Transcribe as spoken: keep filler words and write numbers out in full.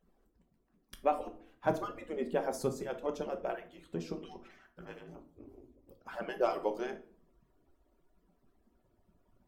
و خب حتما میدونید که حساسیت‌ها چقدر برانگیخته شد و همه در واقع